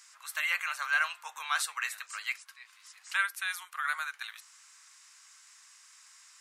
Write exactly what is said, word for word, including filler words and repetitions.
Me gustaría que nos hablara un poco más sobre este proyecto. Claro, este es un programa de televisión.